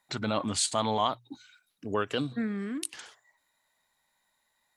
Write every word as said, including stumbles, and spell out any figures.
I've been out in the sun a lot, working. Mm-hmm.